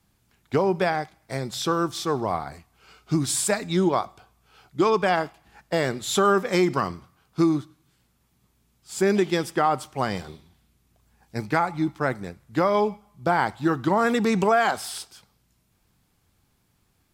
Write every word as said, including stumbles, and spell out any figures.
Go back and serve Sarai, who set you up. Go back and serve Abram, who sinned against God's plan and got you pregnant. Go back. You're going to be blessed.